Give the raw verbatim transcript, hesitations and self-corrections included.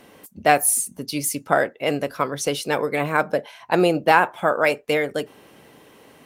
that's the juicy part in the conversation that we're gonna have. But I mean, that part right there, like